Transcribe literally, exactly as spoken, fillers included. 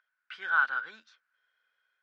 Pirateri?